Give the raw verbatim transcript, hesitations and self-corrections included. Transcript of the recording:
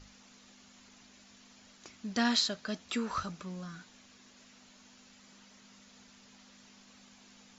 даша катюха была